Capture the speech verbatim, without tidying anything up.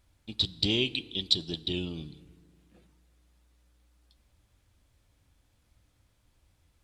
to dig into the dune.